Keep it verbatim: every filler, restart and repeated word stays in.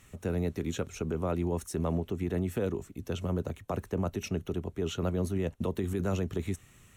Na terenie Tylicza przebywali łowcy mamutów i reniferów i też mamy taki park tematyczny, który po pierwsze nawiązuje do tych wydarzeń prehistorycznych,